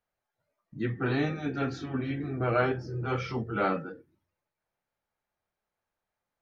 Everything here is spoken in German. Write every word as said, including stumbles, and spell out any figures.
Die Pläne dazu liegen bereits in der Schublade.